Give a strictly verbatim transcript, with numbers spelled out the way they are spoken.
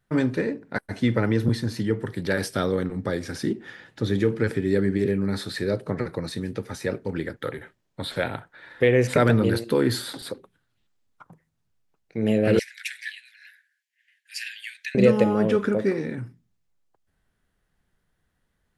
Realmente, aquí para mí es muy sencillo porque ya he estado en un país así. Entonces yo preferiría vivir en una sociedad con reconocimiento facial obligatorio. O sea, Pero es que saben dónde también estoy. so- me daría Adelante. mucho miedo. O sea, yo tendría No, temor un yo creo poco. que